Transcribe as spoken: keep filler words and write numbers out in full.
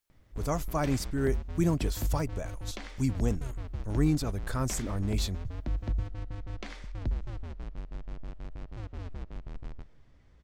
With our fighting spirit, we don't just fight battles, we win them. Marines are the constant our nation